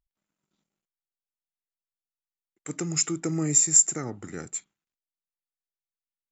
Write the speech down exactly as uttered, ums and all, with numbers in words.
потому что это моя сестра блядь